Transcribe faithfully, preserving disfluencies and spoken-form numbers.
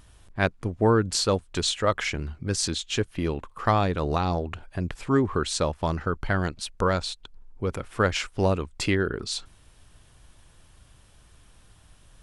At the word self-destruction, Missus Chiffield cried aloud and threw herself on her parent's breast with a fresh flood of tears.